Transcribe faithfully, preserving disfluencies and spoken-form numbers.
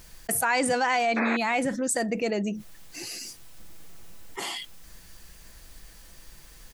بس عايزه بقى يعني عايزه فلوس قد كده دي.